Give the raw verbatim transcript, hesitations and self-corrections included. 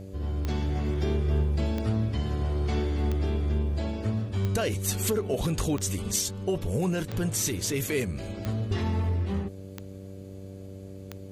Tyd vir oggendgodsdiens op honderd punt ses F M.